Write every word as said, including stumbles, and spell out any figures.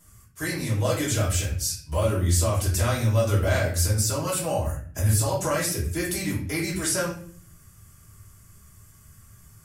Premium luggage options, buttery soft Italian leather bags, and so much more. And it's all priced at fifty to eighty percent